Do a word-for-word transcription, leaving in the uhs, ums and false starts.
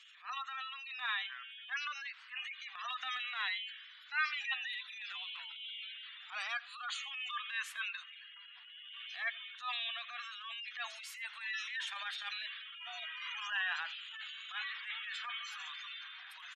ভালো দামের লুঙ্গি নাই, এমন গেঞ্জি কি ভালো দামের নাই, দামি গেঞ্জি কিনে দেবো তো। আর এক জোড়া সুন্দর দিয়ে স্যান্ডেল একদম মনে করে লুঙ্গিটা উঁচিয়ে করে নিয়ে সবার সামনে হাত মানে দেখতে সব কিছু